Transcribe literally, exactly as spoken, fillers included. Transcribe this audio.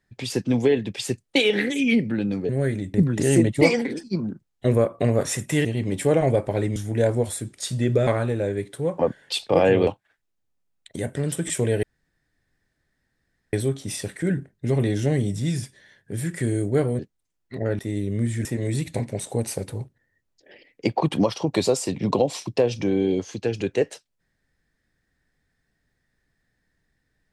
Depuis cette nouvelle, depuis cette terrible nouvelle. Ouais, il était Terrible, terrible, mais c'est tu vois, terrible. on va, on va, c'est terrible, mais tu vois, là, on va parler. Je voulais avoir ce petit débat parallèle avec toi. Ouais, petit Tu vois, pareil, ouais. genre, il y a plein de trucs sur les réseaux qui circulent. Genre, les gens, ils disent, vu que, ouais, ouais, ouais, tes musiques, tes musiques, t'en penses quoi de ça, toi? Écoute, moi je trouve que ça, c'est du grand foutage de, foutage de tête.